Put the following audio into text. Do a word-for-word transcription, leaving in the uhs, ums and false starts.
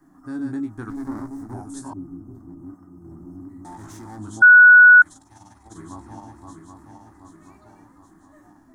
Then many bitter thoughts. She almost